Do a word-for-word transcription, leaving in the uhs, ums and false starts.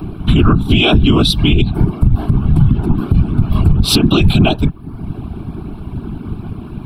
computer via U S B. Simply connect the